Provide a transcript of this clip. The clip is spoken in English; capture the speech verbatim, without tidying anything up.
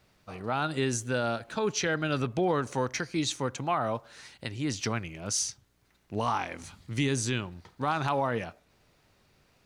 Ron is the co-chairman of the board for Turkeys for Tomorrow, and he is joining us live via Zoom. Ron, how are you?